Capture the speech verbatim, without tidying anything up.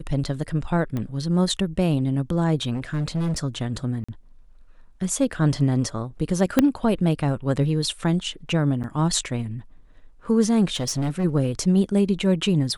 occupant of the compartment was a most urbane and obliging continental gentleman. I say continental because I couldn't quite make out whether he was French, German, or Austrian, who was anxious in every way to meet Lady Georgina's